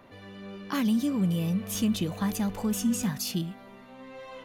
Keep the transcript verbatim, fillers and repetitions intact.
二零一五年迁至花椒坡新校区。